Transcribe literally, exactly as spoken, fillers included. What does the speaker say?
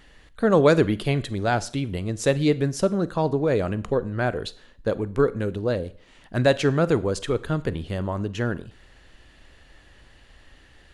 Colonel Weatherby came to me last evening and said he had been suddenly called away on important matters that would brook no delay, and that your mother was to accompany him on the journey.